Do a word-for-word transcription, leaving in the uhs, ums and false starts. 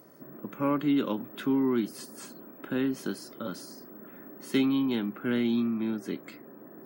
A party of tourists passes us, singing and playing music.